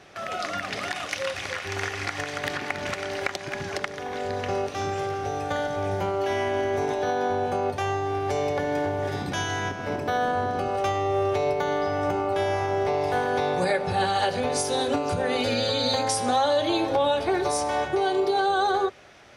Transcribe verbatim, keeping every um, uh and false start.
Patterson Creek's muddy waters run down